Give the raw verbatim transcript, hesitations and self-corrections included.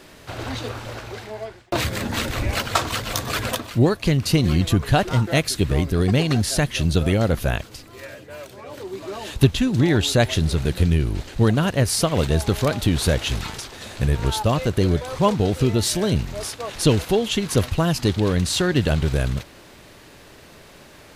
Work continued to cut and excavate the remaining sections of the artifact. The two rear sections of the canoe were not as solid as the front two sections, and it was thought that they would crumble through the slings, so full sheets of plastic were inserted under them